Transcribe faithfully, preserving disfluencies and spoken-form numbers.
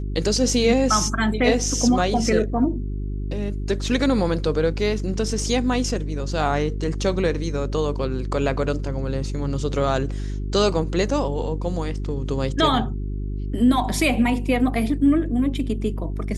Entonces si pan es, si francés, ¿tú es cómo, con maíz, qué lo her- comes? eh, te explico en un momento, pero ¿qué es? Entonces si es maíz hervido, o sea, este, el choclo hervido, todo con, con la coronta, como le decimos nosotros al todo completo, o, o cómo es tu, tu maíz tierno. No, no, sí, es maíz tierno, es uno, uno chiquitico, porque